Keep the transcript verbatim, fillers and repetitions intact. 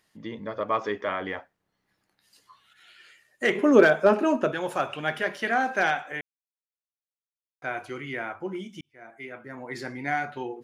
di Database Italia. Ecco, allora, l'altra volta abbiamo fatto una chiacchierata eh, teoria politica e abbiamo esaminato